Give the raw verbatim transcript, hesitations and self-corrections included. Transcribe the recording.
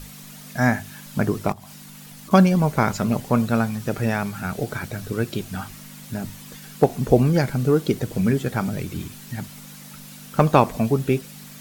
อ่ามาดูต่อข้อนี้เอามาฝากสำหรับคนกำลังจะพยายามหาโอกาสทางธุรกิจเนาะนะครับผมผมอยากทำธุรกิจแต่ผมไม่รู้จะทำอะไรดีนะครับคำตอบของคุณปิ๊ก